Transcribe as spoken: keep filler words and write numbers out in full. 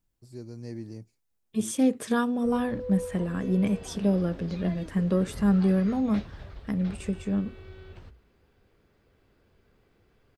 Ya da ne bileyim. Bir şey travmalar mesela yine etkili olabilir. Evet hani doğuştan diyorum ama hani bir çocuğun